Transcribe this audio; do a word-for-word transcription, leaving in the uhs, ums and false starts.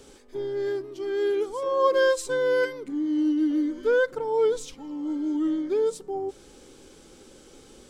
Angel on the singing, the Christ child is born.